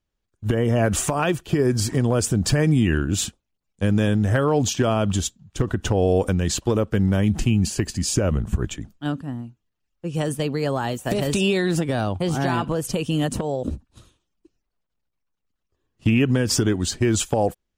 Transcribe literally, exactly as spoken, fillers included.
They had five kids in less than ten years, and then Harold's job just took a toll, and they split up in nineteen sixty-seven, Fritchie. Okay. Because they realized that fifty his, years ago. His All job right. was taking a toll. He admits that it was his fault.